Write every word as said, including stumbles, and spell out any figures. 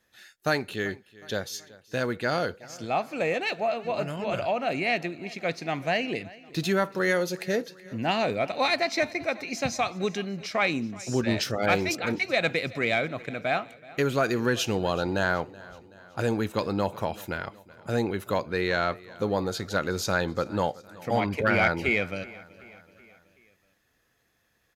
Thank you, Jess. There we go. It's lovely, isn't it? What, what, what, an, what an honour. Yeah, do, we should go to an unveiling. Did you have Brio as a kid? No. I well, actually, I think I, it's just like wooden trains. Wooden there. trains. I think, I think we had a bit of Brio knocking about. It was like the original one, and now I think we've got the knockoff now. I think we've got the uh, the one that's exactly the same, but not From on like brand. The IKEA version.